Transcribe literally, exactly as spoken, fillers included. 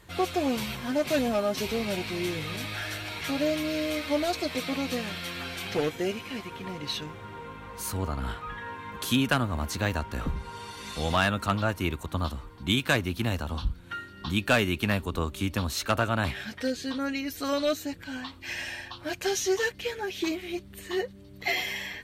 だったらあなたに話してどうなるというの？それに話したところで到底理解できないでしょ。そうだな、聞いたのが間違いだったよ。お前の考えていることなど理解できないだろう。理解できないことを聞いても仕方がない。私の理想の世界、私だけの秘密。